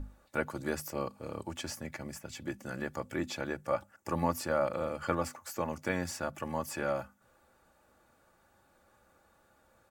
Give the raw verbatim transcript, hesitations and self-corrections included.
preko dvjesto uh, učesnika. Mislim da će biti jedna lijepa priča, lijepa promocija uh, hrvatskog stolnog tenisa, promocija